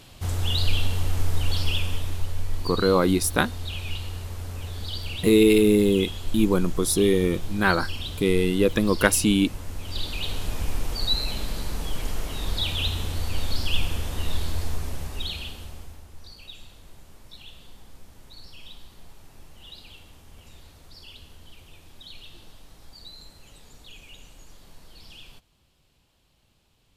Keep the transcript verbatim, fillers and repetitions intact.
Correo ahí está. Eh, y bueno, pues eh, nada, que ya tengo casi